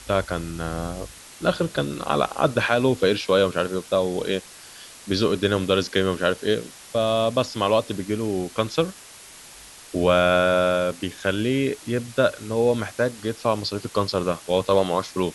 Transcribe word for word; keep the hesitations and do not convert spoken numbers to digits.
ده كان آه، في الاخر كان على قد حاله فقير شويه ومش عارف ايه وبتاع وايه، بيزق الدنيا ومدرس كيمياء ومش عارف ايه. فبس مع الوقت بيجيله كانسر، وبيخليه يبدأ ان هو محتاج يدفع مصاريف الكانسر ده، وهو طبعا معهوش فلوس.